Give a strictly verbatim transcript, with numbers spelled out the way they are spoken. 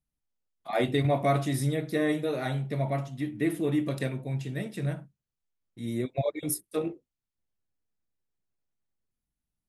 Aí tem uma partezinha que é ainda, aí tem uma parte de, de Floripa que é no continente, né? E eu moro em São.